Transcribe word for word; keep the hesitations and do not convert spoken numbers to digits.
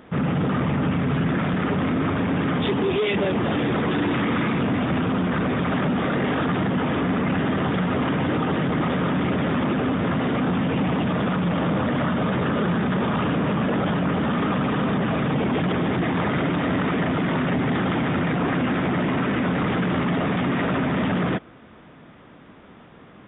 Dziękujemy.